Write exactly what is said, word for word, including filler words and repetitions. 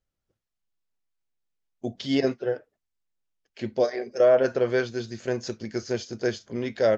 o que entra, que pode entrar através das diferentes aplicações que tu tens de comunicar.